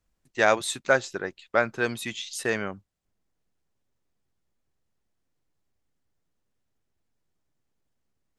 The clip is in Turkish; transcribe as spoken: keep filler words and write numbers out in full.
Ya bu sütlaç direkt. Ben tiramisu hiç, hiç sevmiyorum.